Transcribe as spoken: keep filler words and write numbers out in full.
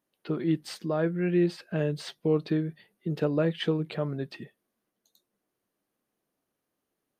to its libraries and sportive intellectual community.